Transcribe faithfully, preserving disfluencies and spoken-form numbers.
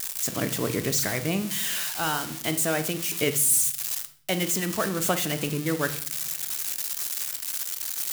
similar to what you're describing. Um, and so I think it's, and it's an important reflection, I think, in your work